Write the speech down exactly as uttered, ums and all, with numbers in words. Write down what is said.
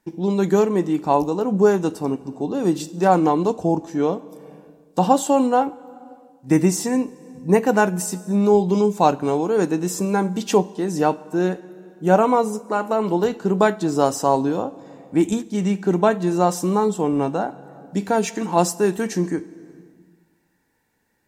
çocukluğunda görmediği kavgaları bu evde tanıklık oluyor ve ciddi anlamda korkuyor. Daha sonra dedesinin ne kadar disiplinli olduğunun farkına varıyor ve dedesinden birçok kez yaptığı yaramazlıklardan dolayı kırbaç cezası alıyor. Ve ilk yediği kırbaç cezasından sonra da birkaç gün hasta yatıyor çünkü